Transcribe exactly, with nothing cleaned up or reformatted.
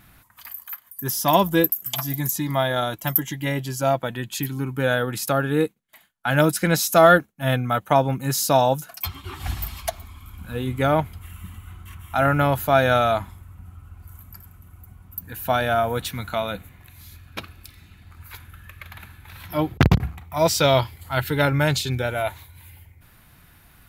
this solved it. As you can see, my uh, temperature gauge is up. I did cheat a little bit. I already started it. I know it's gonna start, and my problem is solved. There you go. I don't know if I uh if I uh whatchamacallit. Oh, also I forgot to mention that uh